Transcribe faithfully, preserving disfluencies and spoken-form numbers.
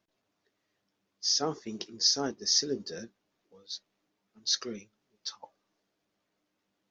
Something inside the cylinder was unscrewing the top.